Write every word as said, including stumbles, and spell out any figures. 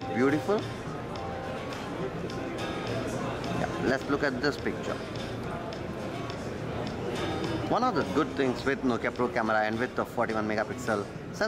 Beautiful. Yeah, let's look at this picture. One of the good things with Nokia Pro camera and with the forty-one megapixel